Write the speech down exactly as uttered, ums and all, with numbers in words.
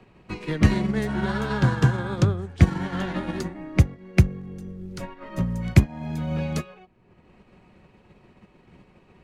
Can we make love tonight?